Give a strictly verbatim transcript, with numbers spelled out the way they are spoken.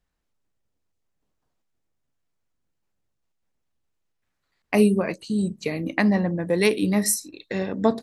أيوة أكيد، يعني أنا لما بلاقي نفسي آه،